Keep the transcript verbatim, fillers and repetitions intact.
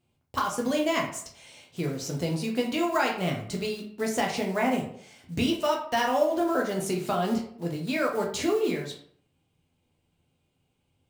Possibly next. Here are some things you can do right now to be recession ready. Beef up that old emergency fund with a year or two years